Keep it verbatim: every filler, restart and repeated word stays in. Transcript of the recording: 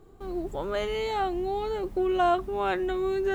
กูก็ไม่ได้อยากโง่แต่กูรักมันนะมึงจะ